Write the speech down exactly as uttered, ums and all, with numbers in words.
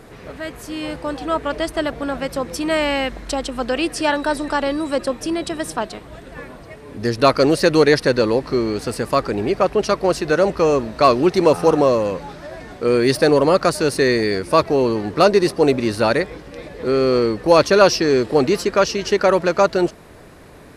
Veți continua protestele până veți obține ceea ce vă doriți, iar în cazul în care nu veți obține, ce veți face? Deci dacă nu se dorește deloc să se facă nimic, atunci considerăm că, ca ultimă formă, este normal ca să se facă un plan de disponibilizare cu aceleași condiții ca și cei care au plecat în